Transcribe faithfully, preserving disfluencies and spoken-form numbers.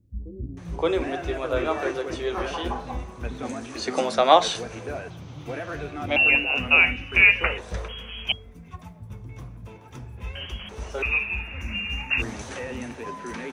Connais-vous mettez moi d'ailleurs pour désactiver le wifi. Tu sais comment ça marche?